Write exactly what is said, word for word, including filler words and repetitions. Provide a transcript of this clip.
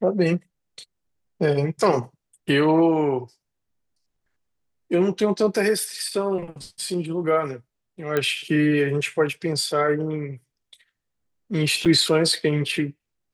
Tá bem. É, então, eu, eu não tenho tanta restrição assim, de lugar, né? Eu acho que a gente pode pensar em, em instituições que a gente